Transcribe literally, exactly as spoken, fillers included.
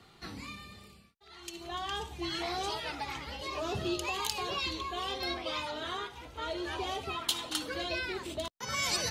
Sila, Sila, Rosita, Rosita membawa Aisyah sama Ija itu sudah.